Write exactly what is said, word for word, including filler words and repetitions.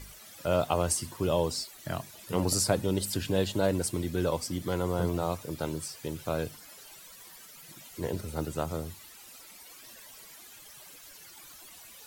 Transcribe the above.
Äh, aber es sieht cool aus. Ja. Man muss es halt nur nicht zu schnell schneiden, dass man die Bilder auch sieht, meiner Meinung nach. Und dann ist es auf jeden Fall eine interessante Sache.